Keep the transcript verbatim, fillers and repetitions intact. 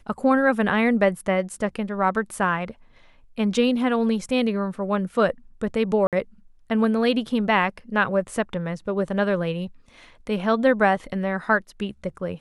a corner of an iron bedstead stuck into Robert's side, and Jane had only standing room for one foot, but they bore it, and when the lady came back, not with Septimus, but with another lady, they held their breath and their hearts beat thickly.